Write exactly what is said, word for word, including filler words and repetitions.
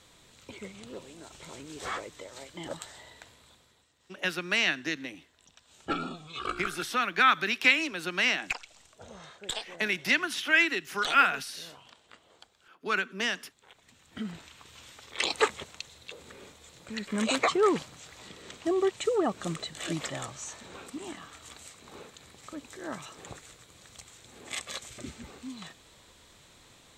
Here, you really not probably need it right there, right now. As a man, didn't he? He was the Son of God, but he came as a man. And he demonstrated for us what it meant. There's number two. Number two, welcome to Feed Bells. Yeah. Good girl.